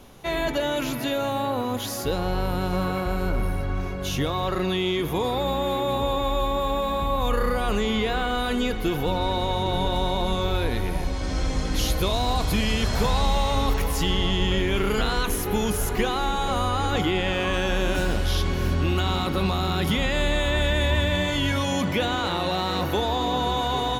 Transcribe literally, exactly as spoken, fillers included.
Не дождешься, черный ворон, я не твой, что ты когти распускаешь над моей головой.